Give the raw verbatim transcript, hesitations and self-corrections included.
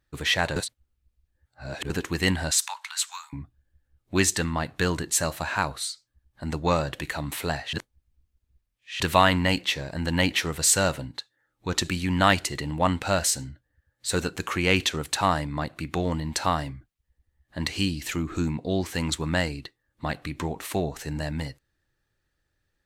overshadows her, that within her spotless womb wisdom might build itself a house, and the word become flesh. Divine nature and the nature of a servant were to be united in one person, so that the Creator of time might be born in time, and he through whom all things were made might be brought forth in their midst.